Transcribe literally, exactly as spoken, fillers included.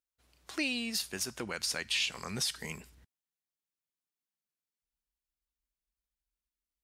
please visit the website shown on the screen.